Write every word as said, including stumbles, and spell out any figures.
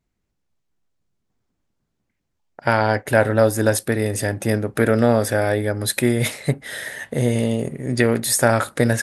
Ah, claro, la voz de la experiencia, entiendo, pero no, o sea, digamos que eh, yo, yo estaba apenas